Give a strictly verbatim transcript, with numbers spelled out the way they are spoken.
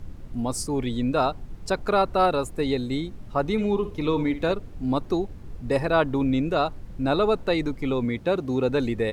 ಮಸ್ಸೂರಿಯಿಂದ ಚಕ್ರಾತಾ ರಸ್ತೆಯಲ್ಲಿ ಹದಿಮೂರು ಕಿಲೋಮೀಟರ್ ಮತ್ತು ಡೆಹ್ರಾಡೂನ್ನಿಂದ ನಲವತ್ತೈದು ಕಿಲೋಮೀಟರ್ ದೂರದಲ್ಲಿದೆ.